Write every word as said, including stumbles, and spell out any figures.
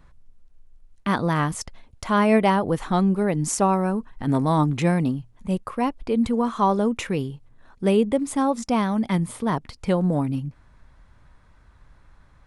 At last, tired out with hunger and sorrow and the long journey, they crept into a hollow tree, laid themselves down, and slept till morning.